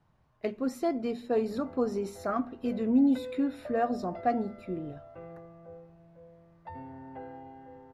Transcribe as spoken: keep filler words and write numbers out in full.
Elle possède des feuilles opposées simples et de minuscules fleurs en panicules.